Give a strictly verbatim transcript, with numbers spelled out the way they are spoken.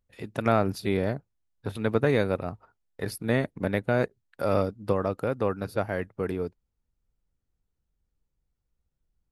इतना आलसी है। इसने पता क्या करा? इसने, मैंने कहा अ, दौड़ा कर, दौड़ने से हाइट बड़ी होती